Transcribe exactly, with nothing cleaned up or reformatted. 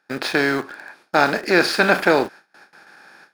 to an eosinophil.